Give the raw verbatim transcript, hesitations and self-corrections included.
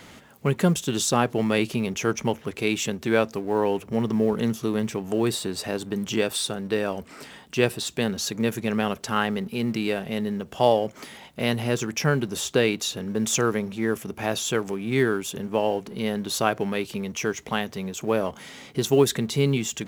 When it comes to disciple making and church multiplication throughout the world, one of the more influential voices has been Jeff Sundell. Jeff has spent a significant amount of time in India and in Nepal and has returned to the States and been serving here for the past several years, involved in disciple making and church planting as well. His voice continues to